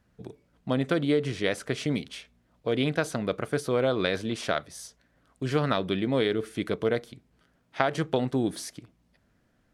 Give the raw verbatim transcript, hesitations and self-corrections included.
Monitoria de Jéssica Schmidt. Orientação da professora Leslie Chaves. O Jornal do Limoeiro fica por aqui. rádio ponto U F S C.